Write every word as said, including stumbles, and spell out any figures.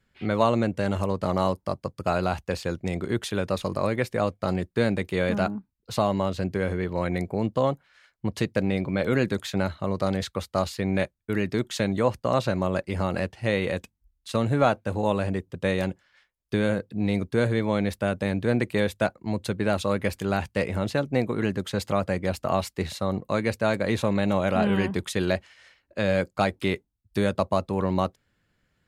me valmentajana halutaan auttaa, totta kai lähteä sieltä niin kuin yksilötasolta oikeasti auttaa niitä työntekijöitä mm. saamaan sen työhyvinvoinnin kuntoon. Mutta sitten niin kuin me yrityksenä halutaan iskostaa sinne yrityksen johtoasemalle ihan, että hei, että se on hyvä, että huolehditte teidän työ, niin kuin työhyvinvoinnista ja teidän työntekijöistä, mutta se pitäisi oikeasti lähteä ihan sieltä niin kuin yrityksen strategiasta asti. Se on oikeasti aika iso menoerä mm. yrityksille, kaikki työtapaturmat,